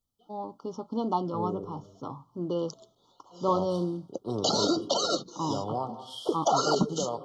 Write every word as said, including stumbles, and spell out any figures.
어, 그래서 그냥 난 영화를 음. 봤어. 근데 너는 응, 어, 영화 어, 어.